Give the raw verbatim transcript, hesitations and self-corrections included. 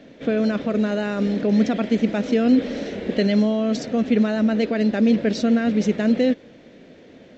Fue una jornada con mucha participación, tenemos confirmadas más de cuarenta mil personas visitantes.